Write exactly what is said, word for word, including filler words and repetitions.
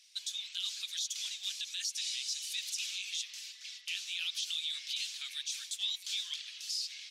The tool now covers twenty-one domestic makes and fifteen Asian, and the optional European coverage for twelve Euro makes.